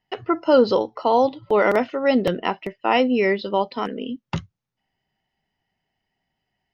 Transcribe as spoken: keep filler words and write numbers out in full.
The joint proposal called for a referendum after five years of autonomy.